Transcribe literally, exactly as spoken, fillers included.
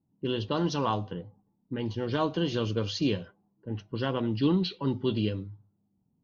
i les dones a l'altre, menys nosaltres i els Garcia, que ens posàvem junts on podíem.